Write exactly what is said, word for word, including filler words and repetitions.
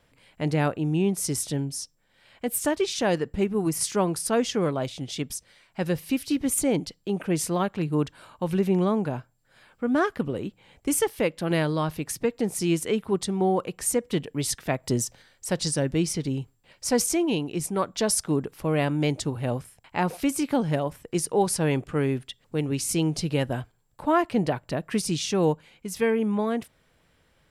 and our immune systems. And studies show that people with strong social relationships have a fifty percent increased likelihood of living longer. Remarkably, this effect on our life expectancy is equal to more accepted risk factors, such as obesity. So singing is not just good for our mental health. Our physical health is also improved when we sing together. Choir conductor Chrissy Shaw is very mindful.